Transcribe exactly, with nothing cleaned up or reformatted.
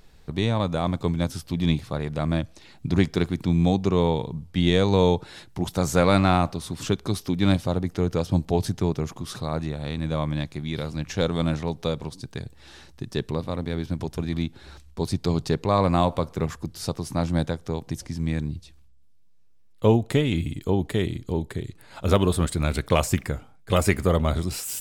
ale dáme kombináciu studených farieb, dáme druhy, ktoré kvitnú modro, bielo, plus tá zelená, to sú všetko studené farby, ktoré to aspoň pocitovo trošku schladia, hej, nedávame nejaké výrazné červené, žlté, proste tie, tie teplé farby, aby sme potvrdili pocit toho tepla, ale naopak trošku sa to snažíme aj takto opticky zmierniť. OK, OK, OK. A zabudol som ešte na, že klasika. Klasika, ktorá má